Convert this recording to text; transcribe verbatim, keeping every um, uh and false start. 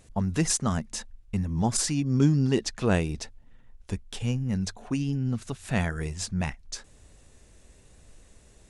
On this night, in a mossy moonlit glade, the king and queen of the fairies met.